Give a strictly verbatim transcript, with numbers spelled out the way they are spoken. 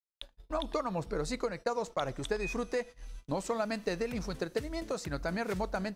no autónomos, pero sí conectados para que usted disfrute no solamente del infoentretenimiento, sino también remotamente